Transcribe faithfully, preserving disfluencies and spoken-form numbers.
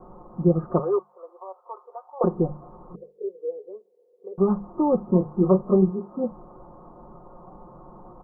Девушка выучила его от корки до корки. Могла с точностью воспроизвести